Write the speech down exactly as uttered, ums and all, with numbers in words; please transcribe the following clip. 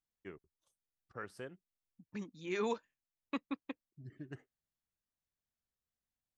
You. Person. You.